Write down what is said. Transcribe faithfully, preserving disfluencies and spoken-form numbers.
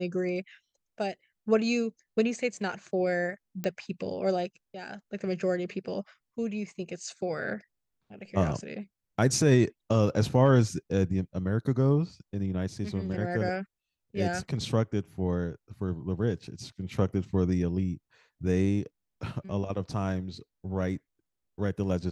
agree. But what do you when you say it's not for the people or like yeah, like the majority of people, who do you think it's for? Out of curiosity. Um, I'd say uh, as far as uh, the America goes, in the United States mm-hmm, of America, America. Yeah. It's constructed for for the rich. It's constructed for the elite. They mm-hmm. a lot of times write write the legis